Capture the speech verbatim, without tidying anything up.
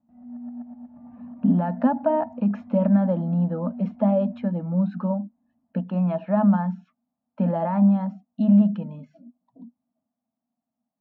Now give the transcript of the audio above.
La capa externa del nido está hecho de musgo, pequeñas ramas, telarañas y líquenes.